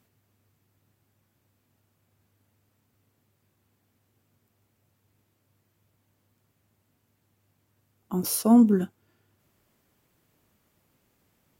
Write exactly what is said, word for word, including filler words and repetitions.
Ensemble,